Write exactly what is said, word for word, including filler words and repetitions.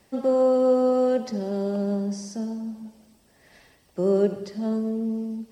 Buddhassa Buddhang